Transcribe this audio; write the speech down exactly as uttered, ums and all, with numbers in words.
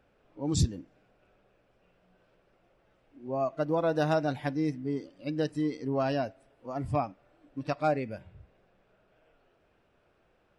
ومسلم. وقد ورد هذا الحديث بعدة روايات وألفاظ متقاربة.